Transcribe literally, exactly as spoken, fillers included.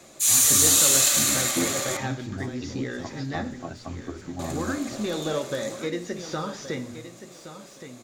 this election cycle like I have in previous years, and that worries me a little bit. It is exhausting. It is exhausting.